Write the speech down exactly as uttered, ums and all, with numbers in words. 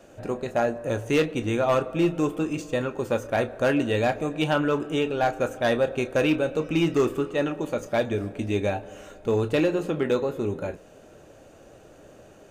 मित्रों के साथ शेयर कीजिएगा और प्लीज़ दोस्तों इस चैनल को सब्सक्राइब कर लीजिएगा, क्योंकि हम लोग एक लाख सब्सक्राइबर के करीब हैं। तो प्लीज़ दोस्तों चैनल को सब्सक्राइब जरूर कीजिएगा। तो चलिए दोस्तों वीडियो को शुरू कर